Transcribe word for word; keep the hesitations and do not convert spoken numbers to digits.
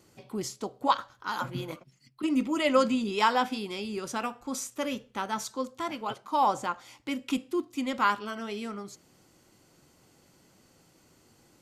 è questo qua alla fine. Quindi pure lo di, alla fine io sarò costretta ad ascoltare qualcosa perché tutti ne parlano e io non